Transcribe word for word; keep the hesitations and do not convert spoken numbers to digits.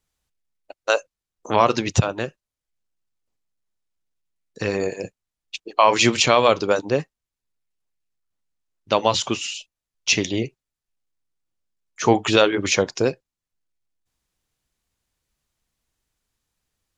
E, Vardı bir tane. E, şey, avcı bıçağı vardı bende. Damaskus çeliği. Çok güzel bir bıçaktı.